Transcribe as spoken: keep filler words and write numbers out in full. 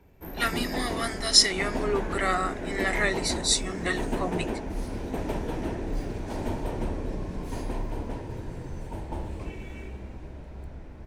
La misma banda se vio involucrada en la realización del cómic.